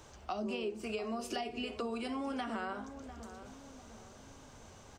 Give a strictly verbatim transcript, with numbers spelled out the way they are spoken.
Okay, sige, most likely to. Yun muna ha.